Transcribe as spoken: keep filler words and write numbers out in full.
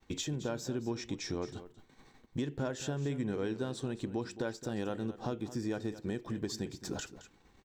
için dersleri boş geçiyordu. Bir perşembe günü öğleden sonraki boş dersten yararlanıp Hagrid'i ziyaret etmeye kulübesine gittiler.